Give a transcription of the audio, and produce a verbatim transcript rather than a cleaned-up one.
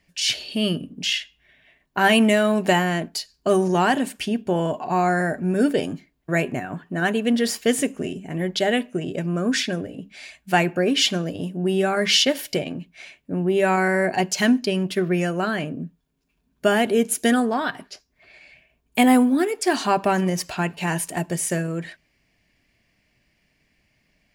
change. I know that a lot of people are moving right now, not even just physically, energetically, emotionally, vibrationally. We are shifting. We are attempting to realign, but it's been a lot. And I wanted to hop on this podcast episode